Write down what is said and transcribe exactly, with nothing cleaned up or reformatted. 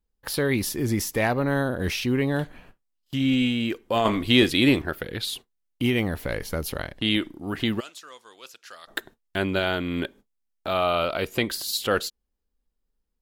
her? He's, is he stabbing her or shooting her? He um he is eating her face. Eating her face, that's right. He he runs her over with a truck, and then uh, I think starts